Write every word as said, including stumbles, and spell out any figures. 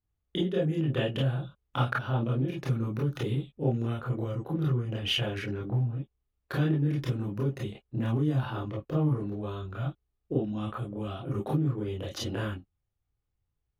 Idi Amin Dada akahamba Milton Obote omu mwaka gwa rukumi rwenda nshanju na gumwe kandi Milton Obote nawe yahamba Paulo Muwanga omu mwaka gwa rukumi rwenda kinaana.